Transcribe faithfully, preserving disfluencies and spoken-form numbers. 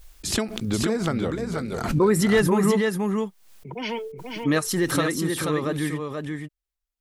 De Blaise Van Dole. Boris Diliès, bonjour. Bonjour. Bonjour. Merci d'être avec nous sur Radio Judaïsme.